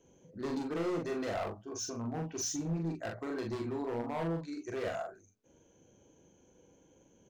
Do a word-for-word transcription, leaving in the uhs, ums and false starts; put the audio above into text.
Le livree delle auto sono molto simili a quelle dei loro omologhi reali.